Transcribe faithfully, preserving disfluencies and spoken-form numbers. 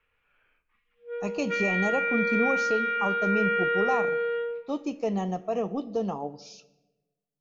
Aquest gènere continua sent altament popular, tot i que n'han aparegut de nous.